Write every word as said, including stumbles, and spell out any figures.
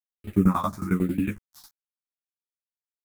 fortunato, devo dire.